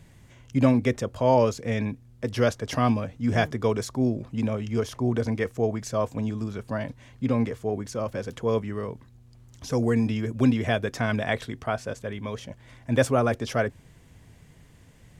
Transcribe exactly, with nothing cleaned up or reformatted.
you don't get to pause and address the trauma. You have to go to school. You know, your school doesn't get four weeks off when you lose a friend. You don't get four weeks off as a twelve-year-old. So when do you when do you have the time to actually process that emotion? And that's what I like to try to